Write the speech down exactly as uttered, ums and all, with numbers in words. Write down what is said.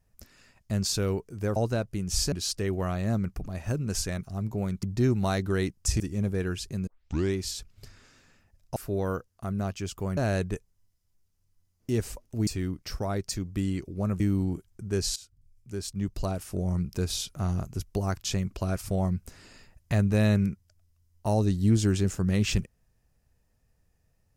And so there, all that being said, to stay where I am and put my head in the sand, I'm going to do migrate to the innovators in the race. For I'm not just going to add, if we to try to be one of you, this this new platform, this uh, this blockchain platform, and then all the users' information